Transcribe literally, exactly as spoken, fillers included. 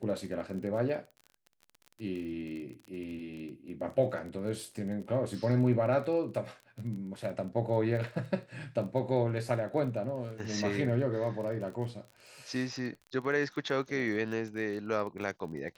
así que la gente vaya y, y, y va poca. Entonces tienen, claro, si ponen muy barato, o sea, tampoco llega, tampoco les sale a cuenta, ¿no? Me sí. imagino yo que va por ahí la cosa. Sí, sí. Yo por ahí he escuchado que viven es de la, la comida que